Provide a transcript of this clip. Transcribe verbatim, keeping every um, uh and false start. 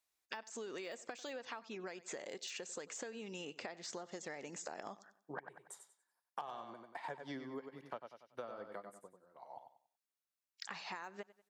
Absolutely, especially with how he writes it. It's just like so unique. I just love his writing style. Right. Um, have you, have you touched the Gunslinger at all? I haven't.